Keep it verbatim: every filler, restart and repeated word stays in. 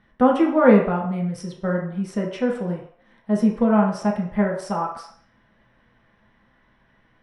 "Don't you worry about me, Missus Burden," he said cheerfully, as he put on a second pair of socks.